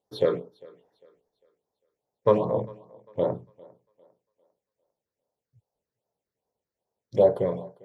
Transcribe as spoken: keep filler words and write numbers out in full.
seul. Comprends. Ouais. D'accord.